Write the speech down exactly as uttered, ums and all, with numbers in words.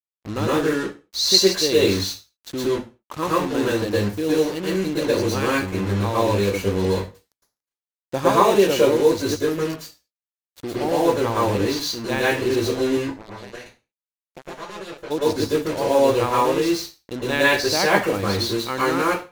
another six days to complement and fill anything that was lacking in the holiday of Shavuot. The holiday of Shavuot is different to all other holidays in that it is only Shavuot is different to all other holidays in that the sacrifices are not